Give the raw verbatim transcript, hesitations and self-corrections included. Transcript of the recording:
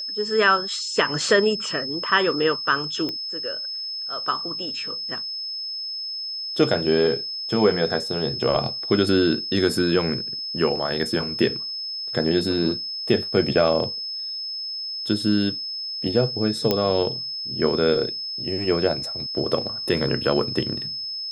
就是要想深一层，它有没有帮助这个呃保护地球这样。就感觉就我也没有太深入研究啊，不过就是一个是用油嘛，一个是用电嘛，感觉就是电会比较就是比较不会受到油的，因为油价很常波动嘛，电感觉比较稳定一点。